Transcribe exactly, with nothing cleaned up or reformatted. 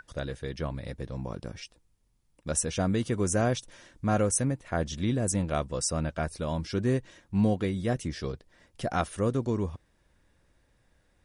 مختلف جامعه به دنبال داشت. و سه‌شنبه‌ای که گذشت مراسم تجلیل از این غواصان قتل عام شده موقعیتی شد که افراد و گروه